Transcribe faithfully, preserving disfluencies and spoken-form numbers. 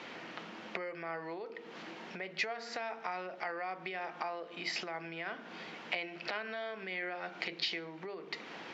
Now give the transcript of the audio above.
Burma Road, Madrasah Al Arabiah Al Islamiyah, and Tanah Merah Kecil Road.